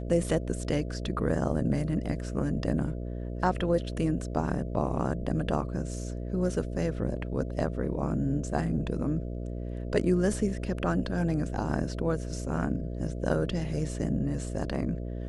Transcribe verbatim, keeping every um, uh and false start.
They set the steaks to grill and made an excellent dinner, after which the inspired bard Demodocus, who was a favorite with everyone, sang to them. But Ulysses kept on turning his eyes towards the sun, as though to hasten his setting,